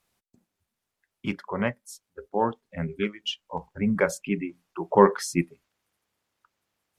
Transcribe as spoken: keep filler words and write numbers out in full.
It connects the port and village of Ringaskiddy to Cork City.